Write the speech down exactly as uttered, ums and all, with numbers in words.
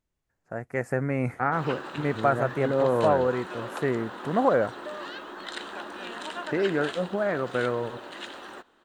Sabes que ese es mi, Ah, jue- mi juegas pasatiempo LOL. favorito. Sí, ¿tú no juegas? Sí, yo lo juego, pero